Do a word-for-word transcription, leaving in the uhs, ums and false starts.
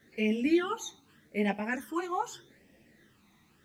El líos en apagar fuegos